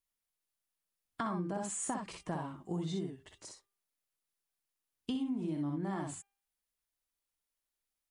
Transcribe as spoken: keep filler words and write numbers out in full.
Andas sakta och djupt. In genom näsan.